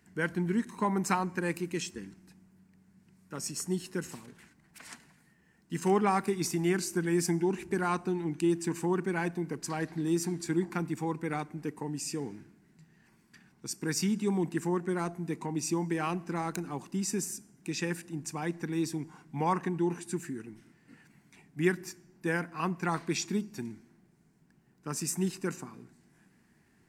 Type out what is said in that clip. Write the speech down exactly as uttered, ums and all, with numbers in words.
Werden Rückkommensanträge gestellt? Das ist nicht der Fall. Die Vorlage ist in erster Lesung durchberaten und geht zur Vorbereitung der zweiten Lesung zurück an die vorbereitende Kommission. Das Präsidium und die vorbereitende Kommission beantragen, auch dieses Geschäft in zweiter Lesung morgen durchzuführen. Wird der Antrag bestritten? Das ist nicht der Fall.